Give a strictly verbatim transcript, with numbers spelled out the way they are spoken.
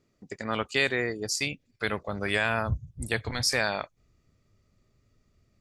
gente que no lo quiere y así, pero cuando ya, ya comencé a,